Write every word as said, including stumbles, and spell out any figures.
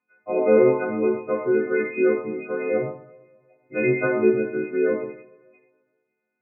Although Congress suffered a great deal from China, many top businesses reopened.